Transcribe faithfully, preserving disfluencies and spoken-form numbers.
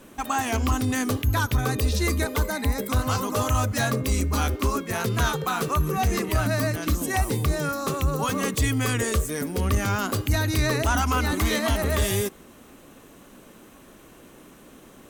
Abaya nwanne m ka kwara jishike kpata na ego Anukorobia ndị Bakobia na-akpa Okorobi Igbo jisie n'ike o Onye chi mere eze mụrịa Yarie Paramanụ rie manụ